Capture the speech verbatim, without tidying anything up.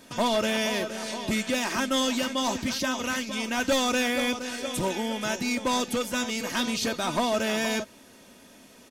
آره دیگه حنای ماه پیشم رنگی نداره، تو اومدی با تو زمین همیشه بهاره.